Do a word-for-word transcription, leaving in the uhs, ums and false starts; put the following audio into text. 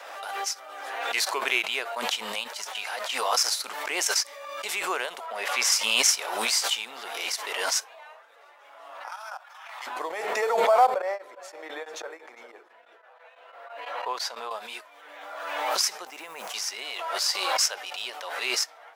Descobriria continentes de radiosas surpresas, revigorando com eficiência o estímulo e a esperança. Ah, prometeram para breve semelhante alegria. Ouça, meu amigo, você poderia me dizer, você saberia talvez,